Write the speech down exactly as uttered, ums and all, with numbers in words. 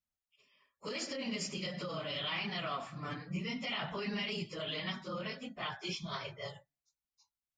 Questo investigatore, Rainer Hoffmann, diventerà poi marito e allenatore di Patty Schnyder.